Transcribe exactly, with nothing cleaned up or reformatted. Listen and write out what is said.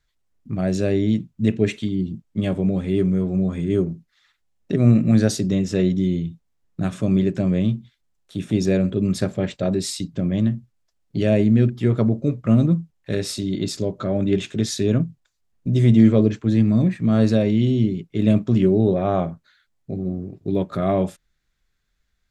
Mas aí, depois que minha avó morreu, meu avô morreu, teve um- uns acidentes aí de, na família também, que fizeram todo mundo se afastar desse sítio também, né? E aí meu tio acabou comprando esse, esse local onde eles cresceram, dividiu os valores para os irmãos, mas aí ele ampliou lá o, o local,